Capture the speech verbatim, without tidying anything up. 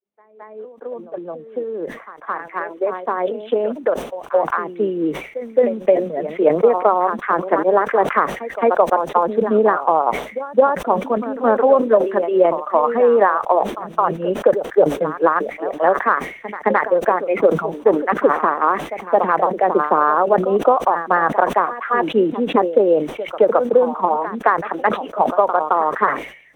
ร่วมกันลงชื่อผ่านทางเว็บไซต์ เชนจ์ ดอท โอ อาร์ ที ซึ่งเป็นเหมือนเสียงเรียกร้องทางสัญลักษณ์ละค่ะให้กกต.ชุดนี้ลาออกยอดของคนที่มาร่วมลงทะเบียนขอให้ลาออกตอนนี้เกือบเกือบหนึ่งล้านเสียงแล้วค่ะขณะเดียวกันในส่วนของกลุ่มนักศึกษาสถาบันการศึกษาวันนี้ก็ออกมาประกาศท่าทีที่ชัดเจนเกี่ยวกับเรื่องของการทำหน้าที่ของกกต.ค่ะ